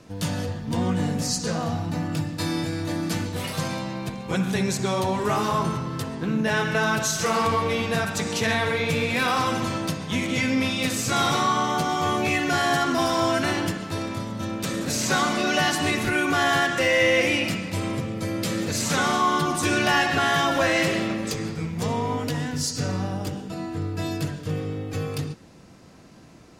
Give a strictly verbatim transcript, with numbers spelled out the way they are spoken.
Morning star. When things go wrong and I'm not strong enough to carry on, you give me a song in my morning, a song to last me through my day, a song to light my way to the morning star.